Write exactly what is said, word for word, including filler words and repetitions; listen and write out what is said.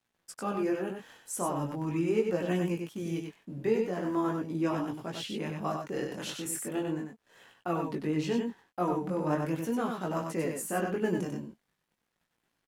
سکالیر سالبوری به رنگ کی به درمان یا نخوشی هات تشخیص کرن او دبیجن او به ورگرتنا خلات سر بلندن.